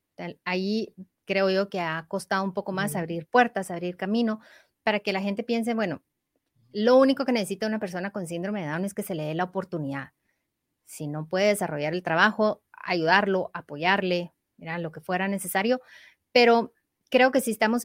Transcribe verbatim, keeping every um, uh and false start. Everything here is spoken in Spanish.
Ahí creo yo que ha costado un poco más abrir puertas, abrir camino, para que la gente piense, bueno, lo único que necesita una persona con síndrome de Down es que se le dé la oportunidad. Si no puede desarrollar el trabajo, ayudarlo, apoyarle, mira, lo que fuera necesario. Pero creo que sí estamos